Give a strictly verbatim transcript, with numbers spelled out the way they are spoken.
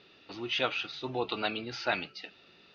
звучавший в субботу на мини-саммите.